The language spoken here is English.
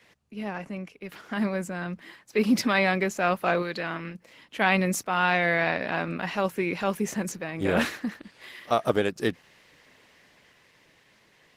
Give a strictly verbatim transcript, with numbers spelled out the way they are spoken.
Yeah, I think if I was um, speaking to my younger self, I would um, try and inspire a, um, a healthy, healthy sense of anger. Yeah, uh, I mean, it, it